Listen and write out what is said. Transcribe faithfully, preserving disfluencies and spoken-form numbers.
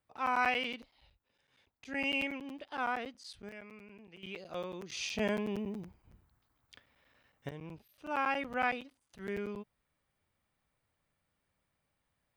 I'd dreamed I'd swim the ocean and fly right through